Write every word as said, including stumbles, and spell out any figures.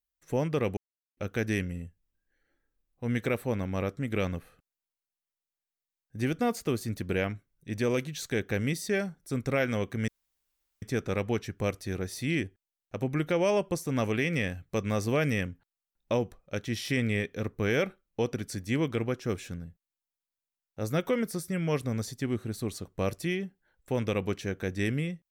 Фонда работы Академии. У микрофона Марат Мигранов. девятнадцатого сентября идеологическая комиссия Центрального комитета Рабочей партии России опубликовала постановление под названием «Об очищении эр пэ эр от рецидива Горбачевщины». Ознакомиться с ним можно на сетевых ресурсах партии, Фонда Рабочей Академии